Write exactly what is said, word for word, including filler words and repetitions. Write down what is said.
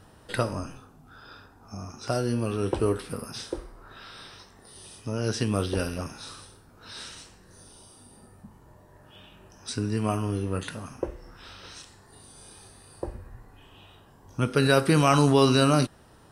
हाँ सारी उम्र चोट पे बस ऐसे मर जाएगा। सिंधी माण्हू बैठा मैं पंजाबी माण्हू बोलते ना